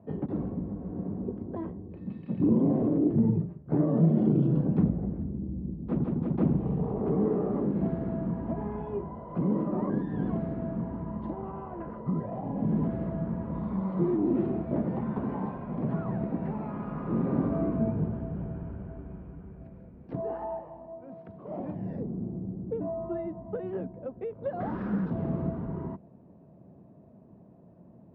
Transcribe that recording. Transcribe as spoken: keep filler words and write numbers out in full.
It's back. Please, please don't kill me. No.